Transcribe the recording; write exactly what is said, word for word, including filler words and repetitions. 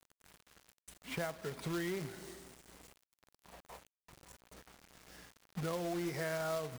chapter three. Though we have